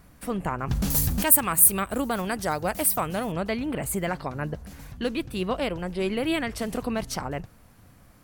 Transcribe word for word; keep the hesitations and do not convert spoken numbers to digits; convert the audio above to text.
Fontana. Casa Massima, rubano una Jaguar e sfondano uno degli ingressi della Conad. L'obiettivo era una gioielleria nel centro commerciale.